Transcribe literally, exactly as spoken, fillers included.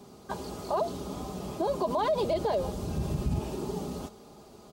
あ、なんか前に出たよ。